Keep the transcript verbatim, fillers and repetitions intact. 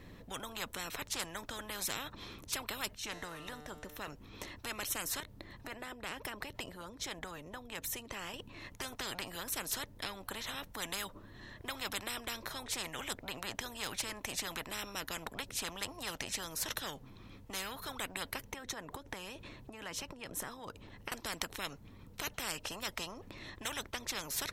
Bộ Nông nghiệp và Phát triển Nông thôn nêu rõ, trong kế hoạch chuyển đổi lương thực thực phẩm, về mặt sản xuất, Việt Nam đã cam kết định hướng chuyển đổi nông nghiệp sinh thái, tương tự định hướng sản xuất ông Kretschhoff vừa nêu. Nông nghiệp Việt Nam đang không chỉ nỗ lực định vị thương hiệu trên thị trường Việt Nam mà còn mục đích chiếm lĩnh nhiều thị trường xuất khẩu. Nếu không đạt được các tiêu chuẩn quốc tế như là trách nhiệm xã hội, an toàn thực phẩm, phát thải khí nhà kính, nỗ lực tăng trưởng xuất